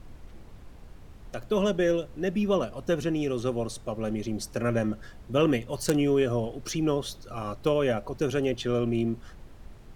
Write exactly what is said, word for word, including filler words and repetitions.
Tak tohle byl nebývale otevřený rozhovor s Pavlem Jiřím Strnadem. Velmi oceňuji jeho upřímnost a to, jak otevřeně čelil mým